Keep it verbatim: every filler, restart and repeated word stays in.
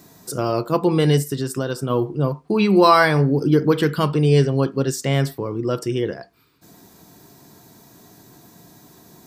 Uh, a couple minutes to just let us know, you know, who you are and wh your, what your company is and what, what it stands for. We'd love to hear that.